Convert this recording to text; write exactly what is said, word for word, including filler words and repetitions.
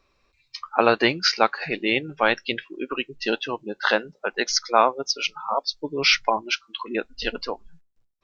Allerdings lag Hellen weitgehend vom übrigen Territorium getrennt als Exklave zwischen habsburgisch-spanisch kontrollierten Territorien.